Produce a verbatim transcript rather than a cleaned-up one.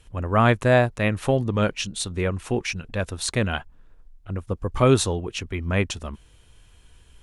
When arrived there, they informed the merchants of the unfortunate death of Skinner, and of the proposal which had been made to them.